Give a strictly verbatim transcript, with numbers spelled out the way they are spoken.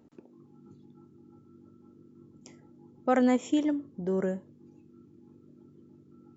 порнофильм дуры